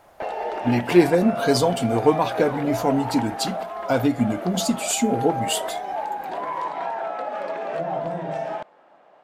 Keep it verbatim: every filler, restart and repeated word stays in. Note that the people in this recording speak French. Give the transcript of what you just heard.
Les Pleven présentent une remarquable uniformité de type, avec une constitution robuste.